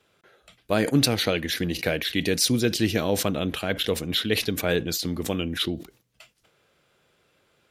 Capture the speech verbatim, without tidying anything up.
Bei Unterschallgeschwindigkeit steht der zusätzliche Aufwand an Treibstoff in schlechtem Verhältnis zum gewonnenen Schub.